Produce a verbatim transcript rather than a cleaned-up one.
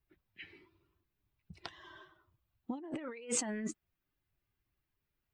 One of the reasons